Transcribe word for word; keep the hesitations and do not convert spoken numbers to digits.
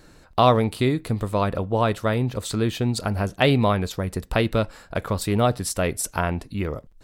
R and Q can provide a wide range of solutions and has A- rated paper across the United States and Europe.